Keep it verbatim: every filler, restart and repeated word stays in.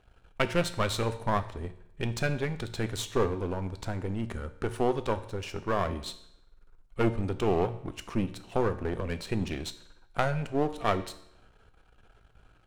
I dressed myself quietly, intending to take a stroll along the Tanganyika before the doctor should rise, opened the door, which creaked horribly on its hinges, and walked out